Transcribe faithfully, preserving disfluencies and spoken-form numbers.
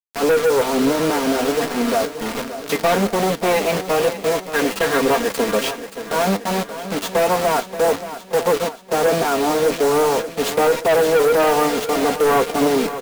حالا روحانیان معنوی همدرد چیکار میکنیم که این کار خوب همیشه همراهتون باشه؟ کار میکنیم بیشتر وقتا بخصوص برای نماز دعا بیشتر برای ظهور آقا انشاءالله دعا کنیم.